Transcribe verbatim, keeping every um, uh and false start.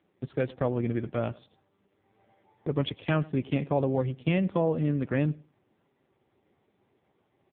This guy's probably going to be the best. Got a bunch of counts that he can't call to war. He can call in the Grand